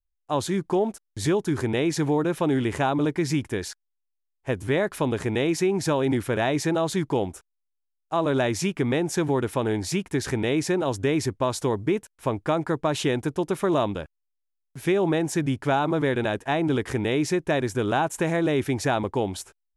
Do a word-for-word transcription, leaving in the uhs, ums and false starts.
Als u komt, zult u genezen worden van uw lichamelijke ziektes. Het werk van de genezing zal in u verrijzen als u komt. Allerlei zieke mensen worden van hun ziektes genezen als deze pastoor bidt, van kankerpatiënten tot de verlamden. Veel mensen die kwamen werden uiteindelijk genezen tijdens de laatste herlevingssamenkomst.